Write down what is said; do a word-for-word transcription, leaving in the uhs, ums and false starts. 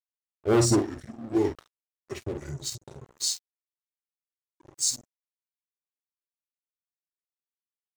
Also, if you look, I should probably handle some cards. Let's see.